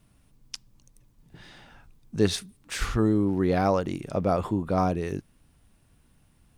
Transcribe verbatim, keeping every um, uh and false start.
this true reality about who God is.